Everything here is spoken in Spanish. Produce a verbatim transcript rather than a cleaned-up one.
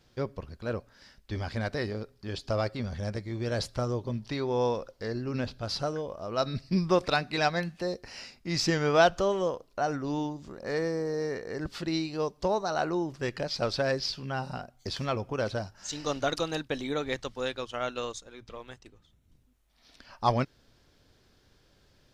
Yo, porque claro, tú imagínate, yo, yo estaba aquí, imagínate que hubiera estado contigo el lunes pasado hablando tranquilamente y se me va todo, la luz, eh, el frío, toda la luz de casa, o sea, es una, es una locura, o sea, Sin contar con el peligro que esto puede causar a los electrodomésticos. ah, bueno.